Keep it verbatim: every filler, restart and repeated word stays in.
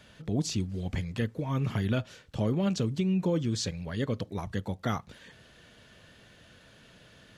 保持和平嘅關係咧，台灣就應該要成為一個獨立嘅國家。